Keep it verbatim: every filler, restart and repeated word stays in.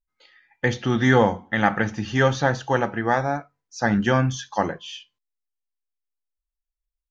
Estudió en la prestigiosa escuela privada Saint John's College.